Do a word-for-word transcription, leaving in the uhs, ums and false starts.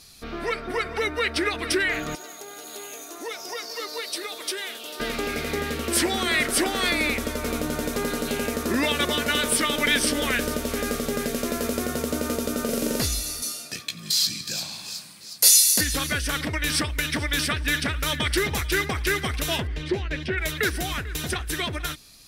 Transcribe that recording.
Time, time. Right about that time with this one. Beat up that shot, come on and shot me, come on and shot you can't now back you, back you, back you, back you up. Trying to get it before. Tap to go up and